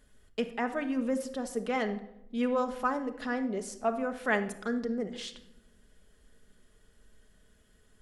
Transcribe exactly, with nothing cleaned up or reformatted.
If ever you visit us again, you will find the kindness of your friends undiminished.